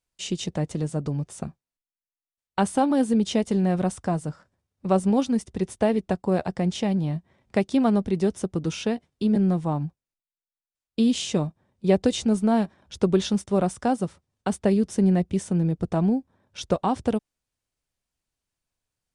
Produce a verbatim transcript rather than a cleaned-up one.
читателя задуматься. А самое замечательное в рассказах – возможность представить такое окончание, каким оно придется по душе именно вам. И еще, я точно знаю, что большинство рассказов остаются ненаписанными потому, что автор